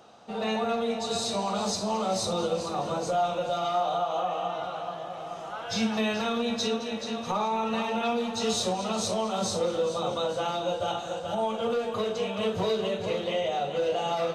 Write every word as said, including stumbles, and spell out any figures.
नैना विच सोना सोना सुरमा जागदा जी नैना विच हाँ नैना विच सोना सोना सुरमा जागदा होठ वेखो जिवें फुल खिले अगला